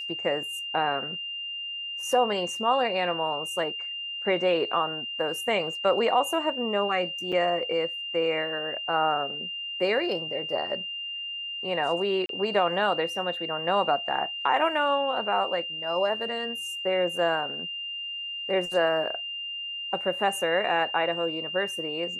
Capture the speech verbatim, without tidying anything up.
because um, so many smaller animals like predate on those things. But we also have no idea if they're um, burying their dead. You know, we we don't know. There's so much we don't know about that. I don't know about like no evidence. There's um there's a a professor at Idaho University, his